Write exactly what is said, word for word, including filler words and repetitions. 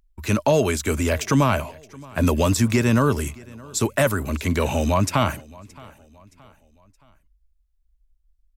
can always go the extra mile, and the ones who get in early so everyone can go home on time.